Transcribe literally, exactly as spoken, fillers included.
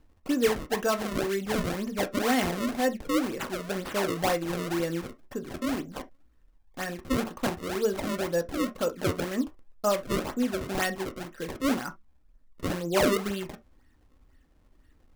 To this the governor rejoined that the land had previously been sold by the Indians to the Swedes, and consequently was under the petticoat government of Her Swedish Majesty Christina, and woe be